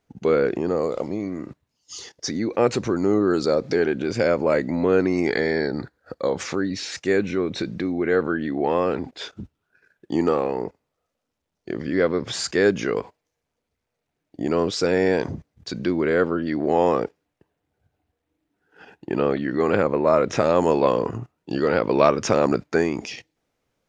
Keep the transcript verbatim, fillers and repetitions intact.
But, you know, I mean, to you entrepreneurs out there that just have like money and a free schedule to do whatever you want, you know, if you have a schedule, you know what I'm saying, to do whatever you want, you know, you're going to have a lot of time alone. You're going to have a lot of time to think.